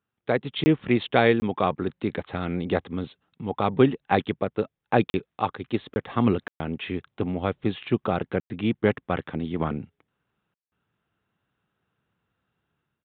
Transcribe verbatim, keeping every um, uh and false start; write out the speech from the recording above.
تَتہِ چھِ free style مُقابلہٕ تہِ گژھان یَتھ منٛز مُقابٕلۍ اَکہِ پتہٕ اَکہِ اکھ أکِس پٮ۪ٹھ حملہٕ کران چھِ تہٕ محٲفظ چھُ کارکردٕگی پٮ۪ٹھ پرکھنہٕ یِوان۔